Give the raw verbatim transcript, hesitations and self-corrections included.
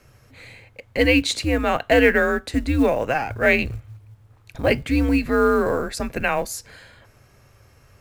an H T M L editor to do all that, right? Like Dreamweaver or something else.